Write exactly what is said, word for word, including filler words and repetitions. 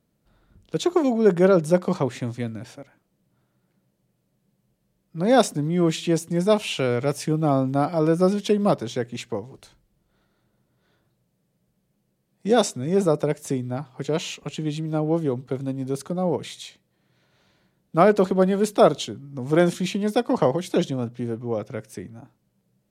Dlaczego w ogóle Geralt zakochał się w Yennefer? No jasne, miłość jest nie zawsze racjonalna, ale zazwyczaj ma też jakiś powód. Jasne, jest atrakcyjna, chociaż oczy Wiedźmina łowią pewne niedoskonałości. No ale to chyba nie wystarczy. No, w Renfri się nie zakochał, choć też niewątpliwie była atrakcyjna.